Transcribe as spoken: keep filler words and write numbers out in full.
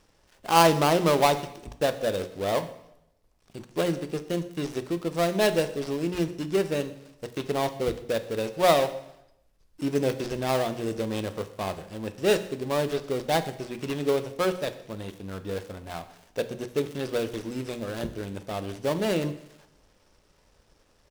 I, Maimah, why accept that as well? He explains because since there's the Kukah Vaymedes, there's a leniency given that we can also accept it as well, even though there's a Nara under the domain of her father. And with this, the Gemara just goes back and says we could even go with the first explanation of Rabbi Yochanan now, that the distinction is whether she's leaving or entering the father's domain.